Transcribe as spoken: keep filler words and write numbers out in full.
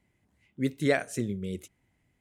วิทยศิริเมธี